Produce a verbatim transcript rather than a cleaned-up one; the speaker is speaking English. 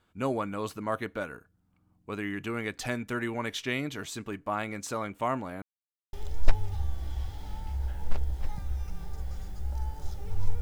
No one knows the market better. Whether you're doing a ten thirty-one exchange or simply buying and selling farmland,